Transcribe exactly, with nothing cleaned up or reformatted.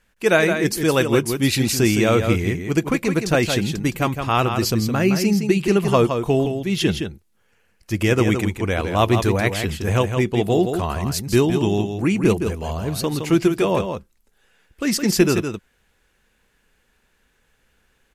G'day, G'day, it's, it's Phil Edwards, Vision C E O here, here with a quick, quick invitation, invitation to become part of this amazing beacon of hope, hope called Vision. Vision. Together, Together we can, we can put our love into action, action to help people of all kinds build or rebuild their lives on the truth of God. Please consider the